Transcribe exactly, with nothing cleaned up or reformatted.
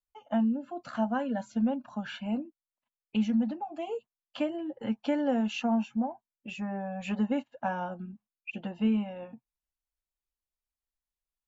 un nouveau travail la semaine prochaine et je me demandais quel, quel changement je, je devais, euh, je devais, euh,